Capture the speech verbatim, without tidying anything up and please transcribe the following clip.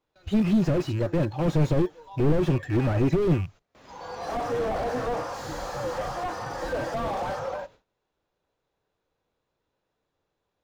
偏偏就喺前日俾人拖上水，冇扭仲斷埋氣添。